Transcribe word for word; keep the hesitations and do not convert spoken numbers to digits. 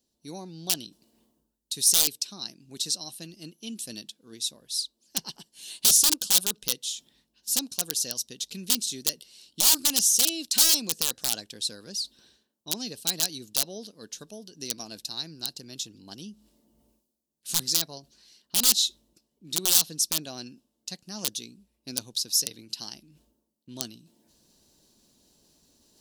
your money to save time, which is often an infinite resource. Has some clever pitch, some clever sales pitch convinced you that you're going to save time with their product or service, only to find out you've doubled or tripled the amount of time, not to mention money? For example, how much do we often spend on technology in the hopes of saving time, money,